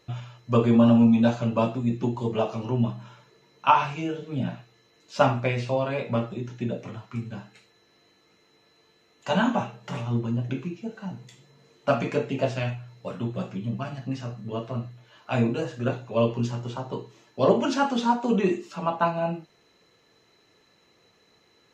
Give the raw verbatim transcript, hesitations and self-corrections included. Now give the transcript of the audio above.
bagaimana memindahkan batu itu ke belakang rumah. Akhirnya sampai sore batu itu tidak pernah pindah. Kenapa? Terlalu banyak dipikirkan. Tapi ketika saya, waduh batunya banyak nih, satu dua ton. Ayo udah segera, walaupun satu-satu. Walaupun satu-satu di sama tangan.